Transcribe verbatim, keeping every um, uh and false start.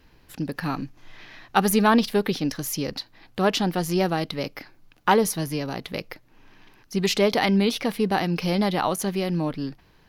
bekam. Aber sie war nicht wirklich interessiert. Deutschland war sehr weit weg. Alles war sehr weit weg. Sie bestellte einen Milchkaffee bei einem Kellner, der aussah wie ein Model.